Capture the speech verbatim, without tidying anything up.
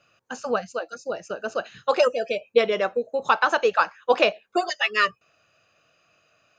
อะ สวย สวยก็สวย สวยก็สวย โอเค ๆ ๆ เดี๋ยว ๆ ๆ กู กูขอตั้งสติก่อน โอเค เพื่อนกันแต่งงาน